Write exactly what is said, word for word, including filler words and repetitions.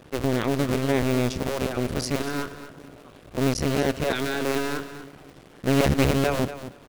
ونعوذ بالله من شرور أنفسنا ومن سيئات أعمالنا. من يهده الله